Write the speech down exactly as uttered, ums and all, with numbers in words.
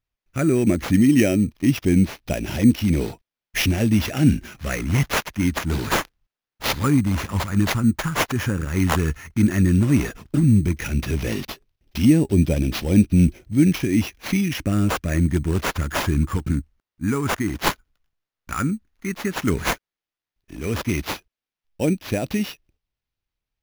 Hallo Maximilian, ich bin's, dein Heimkino. Schnall dich an, weil jetzt geht's los. Freu dich auf eine fantastische Reise in eine neue, unbekannte Welt. Dir und deinen Freunden wünsche ich viel Spaß beim Geburtstagsfilm gucken. Los geht's. Dann geht's jetzt los. Los geht's. Und fertig?